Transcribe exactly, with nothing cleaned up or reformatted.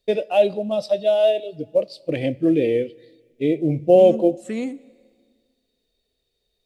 hacer algo más allá de los deportes? Por ejemplo, leer eh, un poco. Mm, sí.